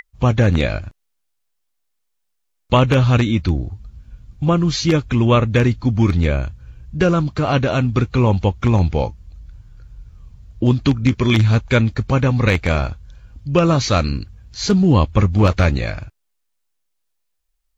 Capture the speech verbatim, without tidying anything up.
padanya. Pada hari itu, manusia keluar dari kuburnya dalam keadaan berkelompok-kelompok, untuk diperlihatkan kepada mereka balasan semua perbuatannya.